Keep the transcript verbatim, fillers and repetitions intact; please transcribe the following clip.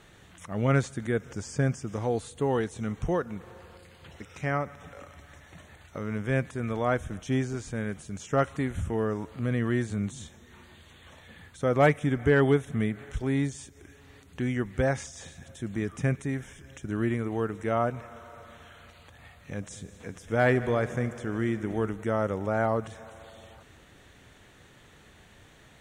I want us to get the sense of the whole story. It's an important account of an event in the life of Jesus, and it's instructive for many reasons. So I'd like you to bear with me. Please do your best to be attentive to the reading of the Word of God. It's, it's valuable, I think, to read the Word of God aloud.